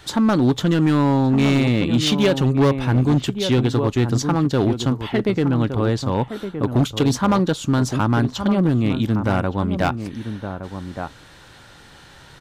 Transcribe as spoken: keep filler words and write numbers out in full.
삼만 오천여 명의 이 시리아 정부와 반군 측 지역에서 거주했던 사망자 오천팔백여 명을 더해서 공식적인 사망자 수만 사만 천여 명에 이른다라고 합니다.